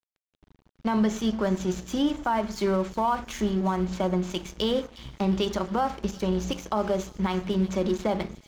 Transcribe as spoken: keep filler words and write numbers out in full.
Number sequence is T five zero four three one seven six A and date of birth is twenty-sixth August nineteen thirty-seven.